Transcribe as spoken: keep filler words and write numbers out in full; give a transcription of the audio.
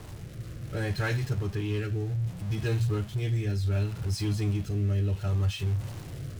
When I tried it about a year ago, it didn't work nearly as well as using it on my local machine.